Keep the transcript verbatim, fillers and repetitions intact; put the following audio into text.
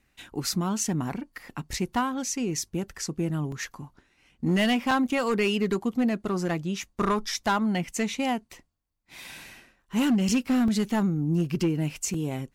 Usmál se Mark a přitáhl si ji zpět k sobě na lůžko. Nenechám tě odejít, dokud mi neprozradíš, proč tam nechceš jet. A já neříkám, že tam nikdy nechci jet.